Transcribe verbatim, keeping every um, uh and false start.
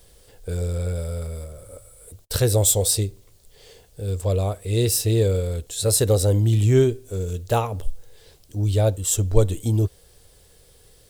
euh, très encensé. Euh, voilà, et c'est, euh, tout ça c'est dans un milieu euh, d'arbres où il y a ce bois de hinoki.